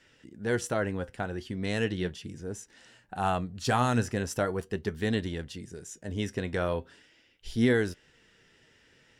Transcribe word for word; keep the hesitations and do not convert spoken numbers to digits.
They're starting with kind of the humanity of Jesus. Um, John is going to start with the divinity of Jesus. And he's going to go, here's